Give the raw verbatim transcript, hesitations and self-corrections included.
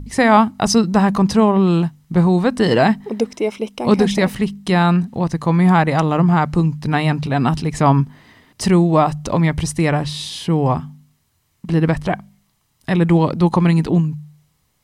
säger jag. Alltså det här kontrollbehovet i det. Och duktiga flickan. Och duktiga kanske. Flickan återkommer ju här i alla de här punkterna egentligen. Att liksom tro att om jag presterar så blir det bättre. Eller då, då kommer inget ont